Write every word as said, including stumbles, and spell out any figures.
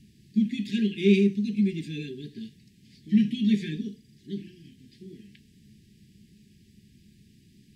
Coup de queue très long. Et pourquoi tu mets des feux à droite là? Plutôt de les faire à gauche. Non.